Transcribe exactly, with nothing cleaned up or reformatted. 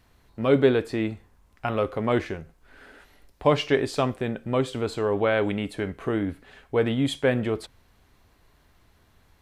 mobility and locomotion. Posture is something most of us are aware we need to improve. Whether you spend your time